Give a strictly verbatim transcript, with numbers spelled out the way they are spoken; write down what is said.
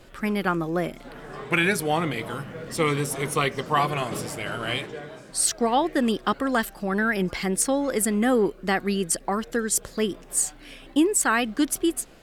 printed on the lid. But it is Wanamaker, so this it's like the provenance is there, right? Scrawled in the upper left corner in pencil is a note that reads Arthur's Plates. Inside, Goodspeed's